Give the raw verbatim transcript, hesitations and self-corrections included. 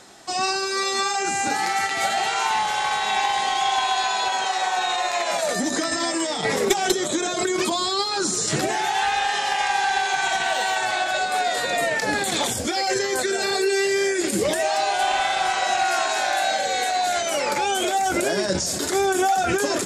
Bu kadar mı? Nerede Kremlin Paz? Nerede Kremlin? Evet.